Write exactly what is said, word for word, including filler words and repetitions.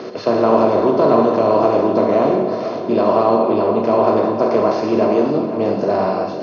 Esa es la hoja de ruta, la única hoja de ruta que hay y la, hoja, y la única hoja de ruta que va a seguir habiendo mientras